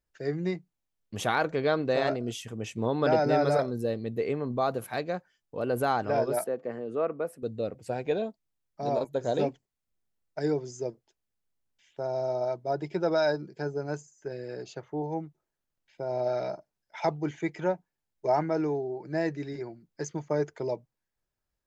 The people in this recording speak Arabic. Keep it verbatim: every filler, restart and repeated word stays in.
فاهمني؟ مش عركة جامدة يعني، مش مش ما هما فلا الاتنين لا مثلا لا من زي متضايقين من بعض في حاجة ولا زعل، هو لا بس لا كان هزار بس بالضرب، صح كده؟ ده اللي اه قصدك عليه؟ بالظبط. ايوه بالظبط. فبعد كده بقى كذا ناس آه، شافوهم، فحبوا الفكرة، وعملوا نادي ليهم اسمه فايت كلاب.